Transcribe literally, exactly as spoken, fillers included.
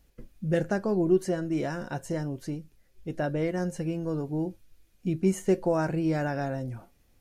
Bertako gurutze handia atzean utzi, eta beherantz egingo dugu Ipizteko harriaragaraino.